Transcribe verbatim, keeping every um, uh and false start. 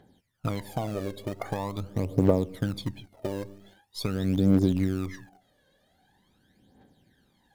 I found a little crowd of about twenty people surrounding the huge